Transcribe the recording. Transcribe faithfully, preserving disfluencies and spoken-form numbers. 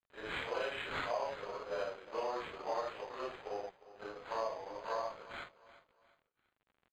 Inflation also that ignores the marginal principle in the problem of profits.